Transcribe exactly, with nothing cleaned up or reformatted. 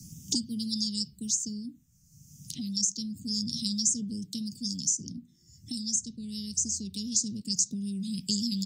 কী পরিমাণে রাগ করছে ও। হার্নেসটা আমি খুলে হার্নেসের বেল্টটা আমি খুলে নিয়েছিলাম, হার্নেসটা পরে রাখছি সোয়েটার হিসেবে কাজ করে ওর এই হার্নেস